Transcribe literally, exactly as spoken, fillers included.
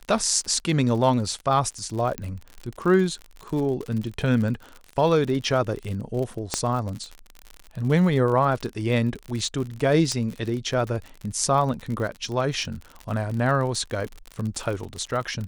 Thus skimming along as fast as lightning, the crews, cool and determined, followed each other in awful silence. And when we arrived at the end, we stood gazing at each other in silent congratulation on our narrow escape from total destruction.